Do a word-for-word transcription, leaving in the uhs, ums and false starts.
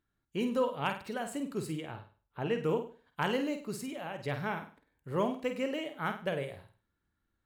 ᱤᱧ ᱫᱚ art class ᱤᱧ ᱠᱩᱥᱤᱭᱟᱜᱼᱟ ᱾ ᱟᱞᱮ ᱫᱚ ᱟᱞᱮ ᱞᱮ ᱠᱩᱥᱤᱭᱟᱜᱼᱟ ᱡᱟᱦᱟᱸ ᱨᱚᱝ ᱛᱮᱜᱮ ᱞᱮ ᱟᱸᱠ ᱫᱟᱲᱮᱭᱟᱜᱼᱟ ᱾